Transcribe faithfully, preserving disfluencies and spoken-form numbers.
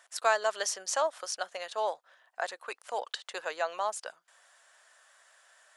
Squire Lovelace himself was nothing at all, at a quick thought to her young master.